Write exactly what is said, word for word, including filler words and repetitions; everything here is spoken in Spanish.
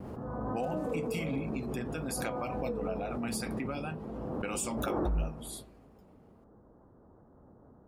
Bond y Tilly intentan escapar cuando la alarma es activada, pero son capturados.